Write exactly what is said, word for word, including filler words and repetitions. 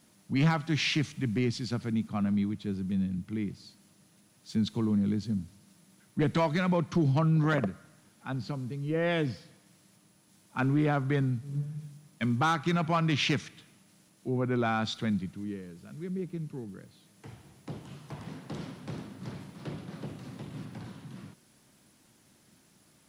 We have to shift the basis of an economy which has been in place since colonialism. We are talking about two hundred and something years, and we have been embarking upon the shift over the last twenty-two years, and we're making progress.